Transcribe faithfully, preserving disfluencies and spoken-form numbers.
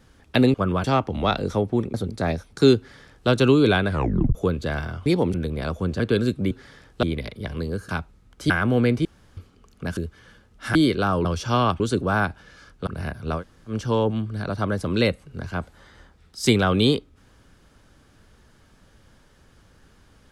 อันนึงวันวันชอบผมว่าเออเขาพูดน่าสนใจคือเราจะรู้อยู่แล้วนะครับควรจะที่ผมหนึ่งเนี่ยเราควรจะให้ตัวรู้สึกดีดีเนี่ยอย่างหนึ่งก็คือครับที่หาโมเมนต์ที่นะคือที่เราเราชอบรู้สึกว่าเรานะฮะเราทำชมนะฮะเราทำอะไรสำเร็จนะครับสิ่งเหล่านี้